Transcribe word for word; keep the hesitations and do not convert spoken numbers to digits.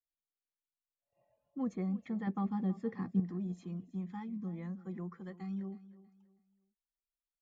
目前正在爆发的兹卡病毒疫情引发运动员和游客的担忧。